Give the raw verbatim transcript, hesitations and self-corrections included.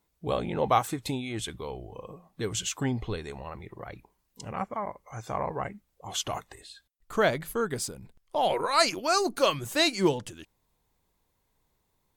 Well, you know, about fifteen years ago, uh, there was a screenplay they wanted me to write. And I thought, I thought, all right, I'll start this. Craig Ferguson. All right, welcome. Thank you all to the